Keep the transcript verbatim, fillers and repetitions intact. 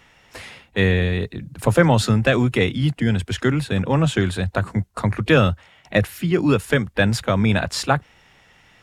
Øh, for fem år siden, der udgav I, Dyrenes Beskyttelse, en undersøgelse, der konkluderede, at fire ud af fem danskere mener, at slagt